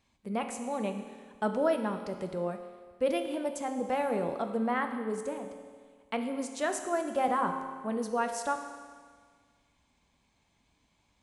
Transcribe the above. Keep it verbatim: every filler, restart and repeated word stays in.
The next morning, a boy knocked at the door, bidding him attend the burial of the man who was dead, and he was just going to get up when his wife stopped